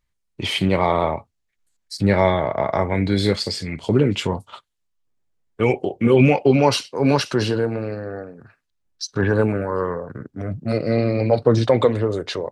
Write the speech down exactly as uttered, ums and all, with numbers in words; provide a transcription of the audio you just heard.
Et finir à, finir à, à vingt-deux heures, ça, c'est mon problème, tu vois. Mais au, mais au moins, au moins, je, au moins, je peux gérer mon, je peux gérer mon, euh, mon, mon, mon emploi du temps comme je veux, tu vois.